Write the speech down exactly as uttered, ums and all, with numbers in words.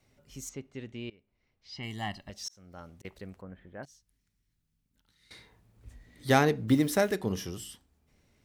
hissettirdiği şeyler açısından depremi konuşacağız. Yani bilimsel de konuşuruz.